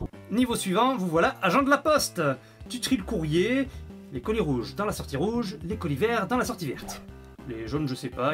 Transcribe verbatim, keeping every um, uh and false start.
Niveau suivant, vous voilà agent de la poste. Tu tries le courrier, les colis rouges dans la sortie rouge, les colis verts dans la sortie verte. Les jaunes, je sais pas.